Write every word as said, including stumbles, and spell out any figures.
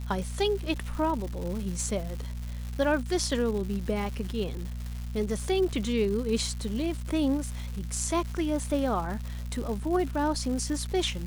I think it probable, he said, that our visitor will be back again, and the thing to do is to leave things exactly as they are to avoid rousing suspicion.